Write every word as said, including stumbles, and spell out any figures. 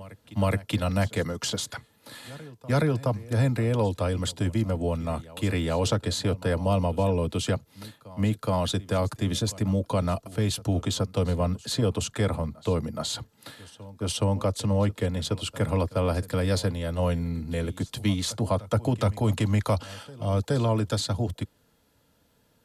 markkinanäkemyksestä. Jarilta ja Henri Elolta ilmestyi viime vuonna kirja Osakesijoittajan maailmanvalloitus ja Mika on sitten aktiivisesti mukana Facebookissa toimivan sijoituskerhon toiminnassa. Jos on katsonut oikein, niin sijoituskerholla tällä hetkellä jäseniä noin neljäkymmentäviisituhatta kutakuinkin. Mika, teillä oli tässä huhti